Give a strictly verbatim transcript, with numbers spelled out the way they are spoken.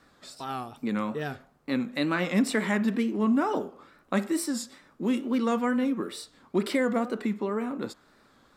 Wow. You know? Yeah. And and my answer had to be, well, no. Like, this is, we, we love our neighbors. We care about the people around us.